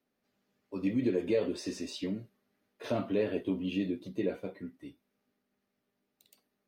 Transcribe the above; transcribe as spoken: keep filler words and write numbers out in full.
Au début de la guerre de Sécession, Crumpler est obligé de quitter la faculté.